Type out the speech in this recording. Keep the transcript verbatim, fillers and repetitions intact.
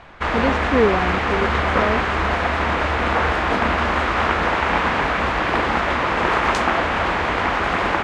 It is true, I'm foolish to say.